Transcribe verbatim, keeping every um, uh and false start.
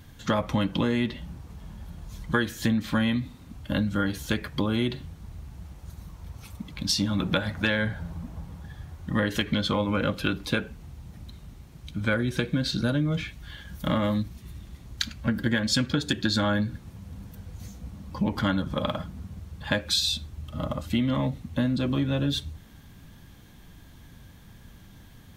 drop point blade, very thin frame and very thick blade. You can see on the back there, very thickness all the way up to the tip. Very thickness, is that English? Um, again, simplistic design, cool kind of uh, hex uh, female ends, I believe that is.